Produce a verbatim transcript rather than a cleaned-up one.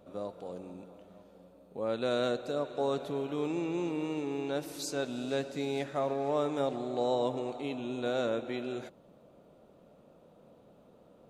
بطن ولا تقتلوا النفس التي حرم الله إلا بالحق